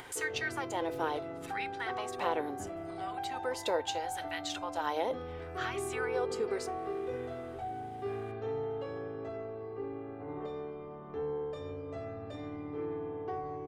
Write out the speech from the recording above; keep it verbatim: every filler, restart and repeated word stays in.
Researchers identified three plant-based patterns: low tuber starches and vegetable diet, high cereal tubers.